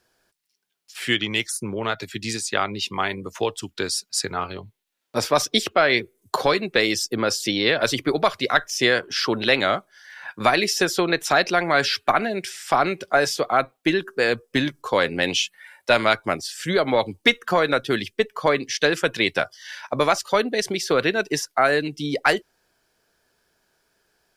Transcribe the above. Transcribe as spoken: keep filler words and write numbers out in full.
für die nächsten Monate, für dieses Jahr nicht mein bevorzugtes Szenario. Das, was ich bei Coinbase immer sehe, also ich beobachte die Aktie schon länger, weil ich sie so eine Zeit lang mal spannend fand als so eine Art Bill, äh, Bitcoin, Mensch. Da merkt man es. Früh am Morgen Bitcoin natürlich, Bitcoin Stellvertreter. Aber was Coinbase mich so erinnert, ist an die alten